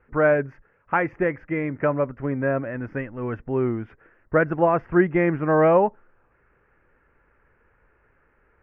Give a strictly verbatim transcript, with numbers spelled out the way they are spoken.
Preds. High-stakes game coming up between them and the Saint Louis Blues. Preds have lost three games in a row.